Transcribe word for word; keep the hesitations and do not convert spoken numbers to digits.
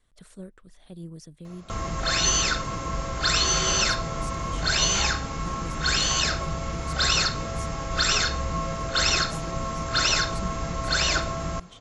To flirt with Hetty was a very different